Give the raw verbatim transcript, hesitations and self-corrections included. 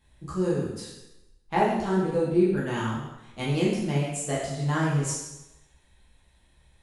Concludes, having time to go deeper now, and he intimates that to deny his